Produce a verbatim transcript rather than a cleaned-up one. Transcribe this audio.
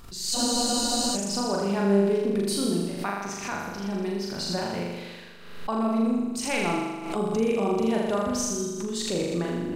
Så så over det her med, hvilken betydning det faktisk har for de her menneskers hverdag. Og når vi nu taler om det, og om det her dobbeltsidige budskab, man,